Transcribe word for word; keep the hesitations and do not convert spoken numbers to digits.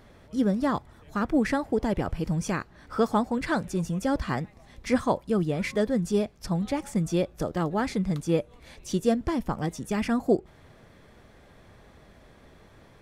易文耀、华埠商户代表陪同下和黄宏畅进行交谈，之后又沿士德顿街从 Jackson 街走到 Washington 街，期间拜访了几家商户。